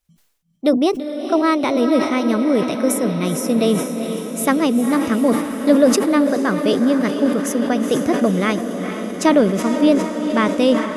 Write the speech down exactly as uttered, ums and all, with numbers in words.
Được biết, công an đã lấy lời khai nhóm người tại cơ sở này xuyên đêm. Sáng ngày năm tháng một, lực lượng chức năng vẫn bảo vệ nghiêm ngặt khu vực xung quanh Tỉnh Thất Bồng Lai. Trao đổi với phóng viên, bà T